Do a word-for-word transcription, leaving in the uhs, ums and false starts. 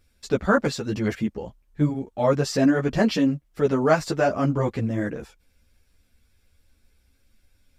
to the purpose of the Jewish people, who are the center of attention for the rest of that unbroken narrative.